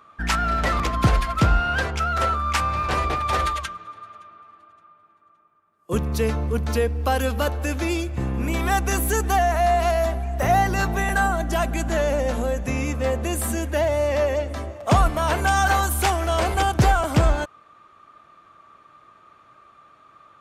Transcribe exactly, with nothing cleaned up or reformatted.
ਉੱਚੇ ਉੱਚੇ ਪਰਬਤ ਵੀ ਨੀਵੇਂ ਦਿਸਦੇ, ਤੇਲ ਬਿਨਾ ਜਗਦੇ ਹੋਏ ਦੀਵੇ ਦਿਸਦੇ, ਉਹਨਾਂ ਨਾਲੋਂ ਸੋਹਣਾ ਨਾ ਜਹਾਨ।